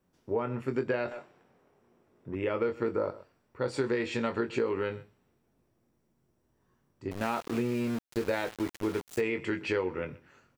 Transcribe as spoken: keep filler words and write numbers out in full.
one for the death, the other for the preservation of her children, did not lean to that which would have saved her children,